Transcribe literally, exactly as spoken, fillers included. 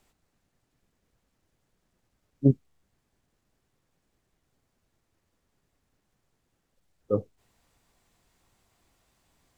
Giusto.